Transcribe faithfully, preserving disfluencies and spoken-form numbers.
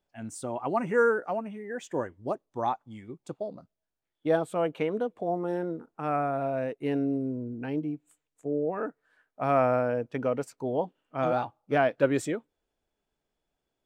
And so I want to hear, I want to hear your story. What brought you to Pullman? Yeah, so I came to Pullman uh, in ninety-four uh, to go to school. Uh, oh, wow. Yeah. W S U?